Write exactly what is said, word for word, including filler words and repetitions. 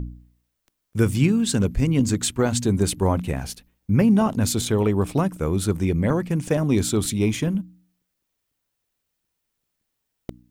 The views and opinions expressed in this broadcast may not necessarily reflect those of the American Family Association,